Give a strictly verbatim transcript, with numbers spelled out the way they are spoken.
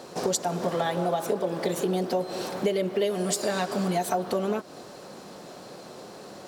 Apuestan por la innovación, por el crecimiento del empleo en nuestra comunidad autónoma.